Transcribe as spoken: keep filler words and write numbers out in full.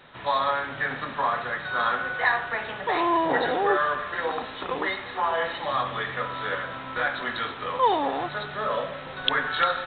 fun, getting some projects done. Without breaking the bank. Which is where Phil's sweet, nice motley comes in. It's actually just Bill. Just Bill with just